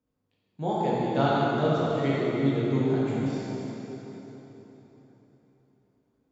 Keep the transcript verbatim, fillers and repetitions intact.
More can be done in terms of trade between the two countries.